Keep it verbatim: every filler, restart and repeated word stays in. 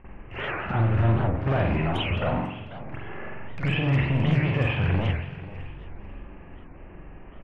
aan het Randalplein in Amsterdam tussen negentien drieënzestig en